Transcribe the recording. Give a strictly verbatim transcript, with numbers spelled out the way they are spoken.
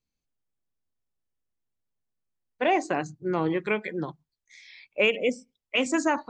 Presas, no, yo creo que no. Él es, es esa